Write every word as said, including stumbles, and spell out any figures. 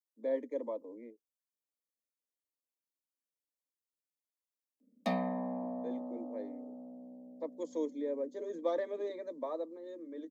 बैठ कर बात होगी। बिल्कुल भाई, सब कुछ सोच लिया भाई। चलो इस बारे में तो ये कहते हैं बात अपने ये मिल